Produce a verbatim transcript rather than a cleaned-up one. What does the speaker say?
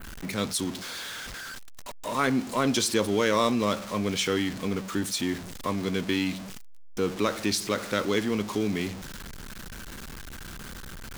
cancelled. I'm I'm just the other way. I'm like, I'm going to show you, I'm going to prove to you, I'm going to be the black this, black that, whatever you want to call me.